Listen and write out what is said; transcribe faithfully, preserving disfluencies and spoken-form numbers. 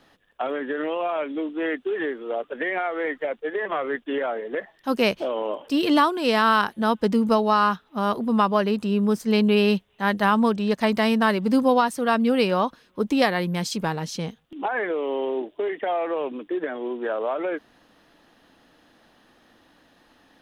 အဲဒါကျွန်တော်ကလူတွေတွေ့တယ်ဆိုတာတည်င်းကပဲတည်င်းမှာပဲတွေ့ရတယ်လေဟုတ်ကဲ့ဒီအလောင်းတွေကနော်ဘသူဘဝဥပမာပေါ့လေဒီမွတ်စလင်တွေဒါဒါမှမဟုတ်ဒီရခိုင်တိုင်းရင်းသားတွေဘသူဘဝဆိုတာမျိုးတွေရောဟိုသိရတာတွေများရှိပါလားရှင်အဲလိုခွေးချတော့မသိတယ်ဘူးဗျာဘာလို့